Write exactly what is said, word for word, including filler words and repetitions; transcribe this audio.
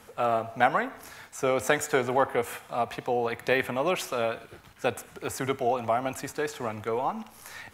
uh, memory. So thanks to the work of uh, people like Dave and others, uh, that's a suitable environment these days to run Go on.